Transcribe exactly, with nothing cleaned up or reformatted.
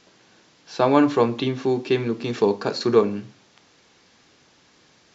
someone from Thimphu came looking for Katsudon